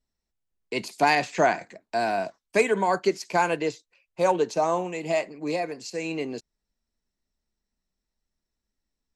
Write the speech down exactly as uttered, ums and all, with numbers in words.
it's fast track. Uh, feeder markets kind of just held its own. It hadn't. We haven't seen in the